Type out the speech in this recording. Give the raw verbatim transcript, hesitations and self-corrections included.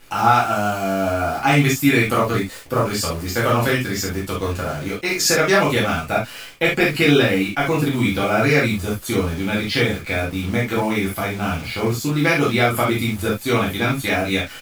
a, uh, a investire i propri, propri soldi. Stefano Feltri si è detto il contrario, e se l'abbiamo chiamata è perché lei ha contribuito alla realizzazione di una ricerca di McGraw-Hill Financial sul livello di alfabetizzazione finanziaria